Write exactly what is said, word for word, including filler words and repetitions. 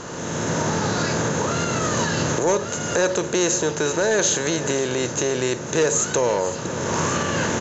Вот эту песню ты знаешь, видели телепесто?